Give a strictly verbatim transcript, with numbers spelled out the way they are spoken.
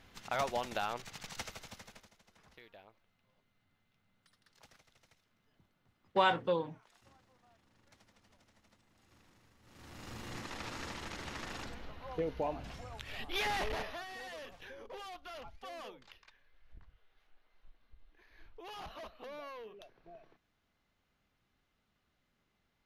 I got one down. Two down. Cuarto. Kill bomb. Yes! What the fuck? Whoa!